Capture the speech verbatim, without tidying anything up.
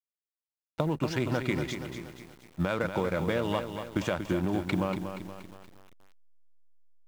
Talutushihna kiristyy. Mäyräkoira Bella pysähtyy nuuhkimaan.